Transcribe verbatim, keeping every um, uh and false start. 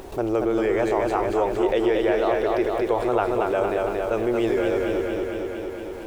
มันเราเหลือแค่สองสามดวงที่ไอ้เยอะๆเราไปติดตัวข้างหลังหมดแล้วเนี่ยเราไม่มีเหลือเลย